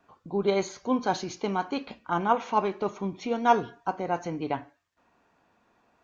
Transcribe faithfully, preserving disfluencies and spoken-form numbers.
Gure hezkuntza sistematik analfabeto funtzional ateratzen dira.